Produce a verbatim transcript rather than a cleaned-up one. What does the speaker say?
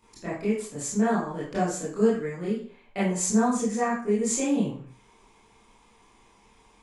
Expect it's the smell that does the good, really, and the smell's exactly the same.